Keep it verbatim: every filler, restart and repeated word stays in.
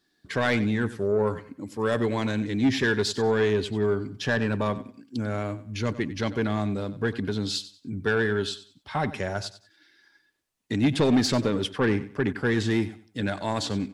trying year for for everyone. And, and you shared a story as we were chatting about uh, jumping jumping on the Breaking Business Barriers podcast. And you told me something that was pretty pretty crazy in an awesome